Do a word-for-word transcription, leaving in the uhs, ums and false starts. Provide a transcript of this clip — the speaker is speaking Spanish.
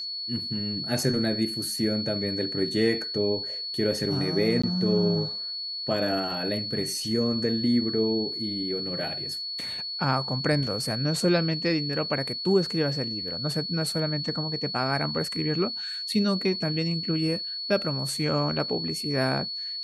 Ujú, hacer una difusión también del proyecto, quiero hacer un evento Ah, para la impresión del libro y honorarios. ah, comprendo. O sea, no es solamente dinero para que tú escribas el libro, no, se- no es solamente como que te pagaran por escribirlo, sino que también incluye la promoción, la publicidad.